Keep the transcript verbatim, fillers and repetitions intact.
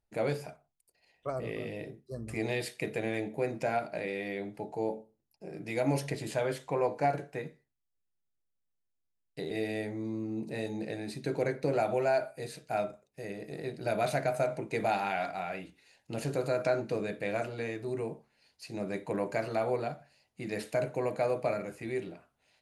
cabeza. Claro, claro, Eh, entiendo. Tienes que tener en cuenta eh, un poco, eh, digamos que si sabes colocarte eh, en, en el sitio correcto, la bola es a- eh, la vas a cazar porque va a- ahí. No se trata tanto de pegarle duro, sino de colocar la bola y de estar colocado para recibirla.